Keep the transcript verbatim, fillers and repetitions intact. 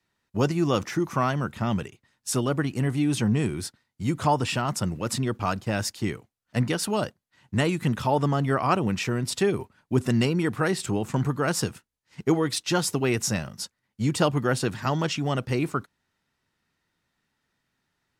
Whether you love true crime or comedy, celebrity interviews or news, you call the shots on what's in your podcast queue. And guess what? Now you can call them on your auto insurance too, with the Name Your Price tool from Progressive. It works just the way it sounds. You tell Progressive how much you want to pay for...